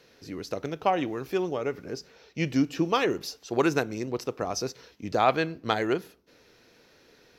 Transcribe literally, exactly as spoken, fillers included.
You were stuck in the car, you weren't feeling whatever it is, you do two Ma'arivs. So what does that mean? What's the process? You daven Ma'ariv,